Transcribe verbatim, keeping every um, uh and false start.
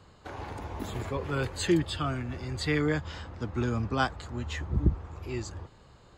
So we've got the two-tone interior, the blue and black, which is